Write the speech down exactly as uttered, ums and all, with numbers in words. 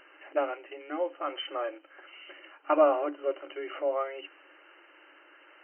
Tellerrand hinaus anschneiden. Aber heute soll es natürlich vorrangig